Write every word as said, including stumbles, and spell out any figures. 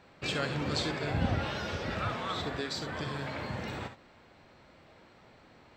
शाही मस्जिद है, उसे देख सकते हैं।